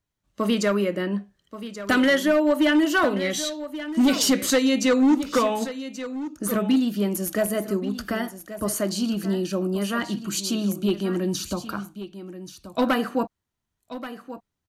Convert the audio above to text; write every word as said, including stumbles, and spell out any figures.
powiedział jeden. Tam leży ołowiany żołnierz. Niech się przejedzie łódką. Zrobili więc z gazety łódkę, posadzili w niej żołnierza i puścili z biegiem rynsztoka. Obaj chłop...